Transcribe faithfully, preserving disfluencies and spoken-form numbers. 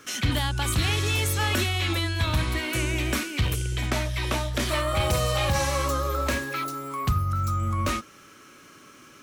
До последней своей минуты.